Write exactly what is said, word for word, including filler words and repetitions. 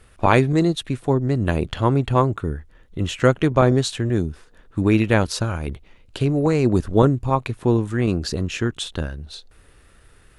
Five minutes before midnight, Tommy Tonker, instructed by Mister Newth, who waited outside, came away with one pocketful of rings and shirt studs.